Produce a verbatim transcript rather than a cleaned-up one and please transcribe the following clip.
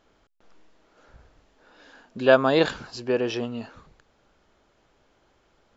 для моих сбережений